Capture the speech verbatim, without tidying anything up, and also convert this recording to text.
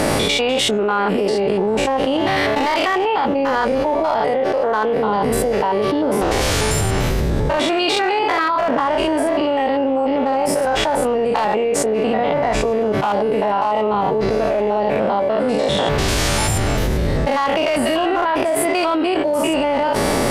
शेष माह से भूषा की मैंने अपने नाविकों को अतिरिक्त उड़ान मार्ग से निकालने की पश्चिम एशिया में तनाव पर भारत की नजर नरेंद्र मोदी ने सुरक्षा संबंधी कैबिनेट समिति में पेट्रोलियम उत्पादों के व्यापार में आपूर्ति करने वाले प्रभाव पर भी चर्चा। बिहार के कई जिलों में बाढ़ की स्थिति गंभीर, कोसी गंडक